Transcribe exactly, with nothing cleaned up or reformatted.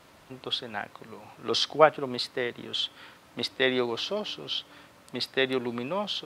cenáculo, los cuatro misterios, misterio gozosos, misterio luminoso,